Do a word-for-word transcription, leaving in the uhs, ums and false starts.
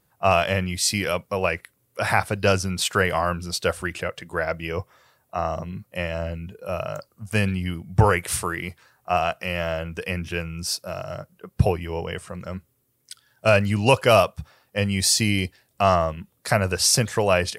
uh, and you see a, a, like a half a dozen stray arms and stuff reach out to grab you. Um, and uh, then you break free uh, and the engines uh, pull you away from them. Uh, and you look up and you see um, kind of the centralized